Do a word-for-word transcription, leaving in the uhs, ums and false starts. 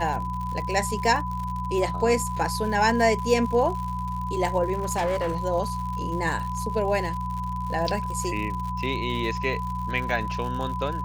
la clásica, y después pasó una banda de tiempo y las volvimos a ver a las dos, y nada, súper buena, la verdad es que sí. Sí, sí, y es que me enganchó un montón,